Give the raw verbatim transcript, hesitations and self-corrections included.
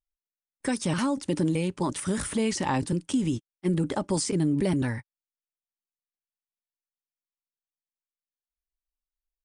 Katja haalt met een lepel het vruchtvlees uit een kiwi en doet appels in een blender.